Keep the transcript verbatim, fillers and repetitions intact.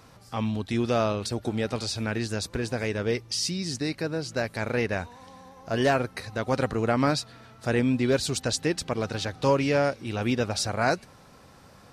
amb motiu del seu comiat als escenaris després de gairebé sis dècades de carrera. Al llarg de quatre programes farem diversos tastets per la trajectòria i la vida de Serrat